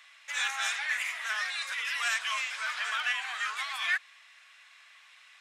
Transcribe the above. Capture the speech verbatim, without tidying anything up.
There's a, there's a swag on.